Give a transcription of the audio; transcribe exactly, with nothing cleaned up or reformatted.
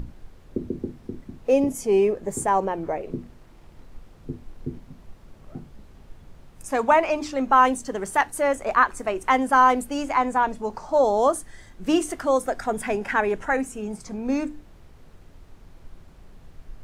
into the cell membrane. So when insulin binds to the receptors, it activates enzymes. These enzymes will cause vesicles that contain carrier proteins to move